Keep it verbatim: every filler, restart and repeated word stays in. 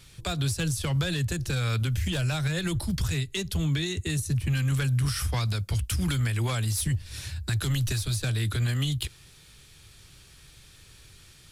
Pas de Celles-sur-Belle était euh, depuis à l'arrêt. Le couperet est tombé et c'est une nouvelle douche froide pour tout le Mélois à l'issue d'un comité social et économique.